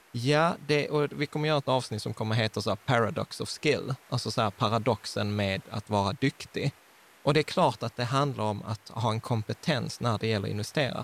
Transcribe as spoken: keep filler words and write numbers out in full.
Ja, det, och vi kommer göra ett avsnitt som kommer heta så här Paradox of Skill, alltså så här paradoxen med att vara duktig. Och det är klart att det handlar om att ha en kompetens när det gäller att investera.